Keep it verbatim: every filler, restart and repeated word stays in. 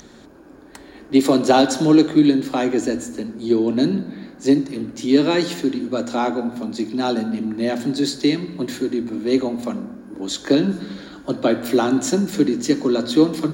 Die von Salzmolekülen freigesetzten Ionen sind im Tierreich für die Übertragung von Signalen im Nervensystem und für die Bewegung von Muskeln und bei Pflanzen für die Zirkulation von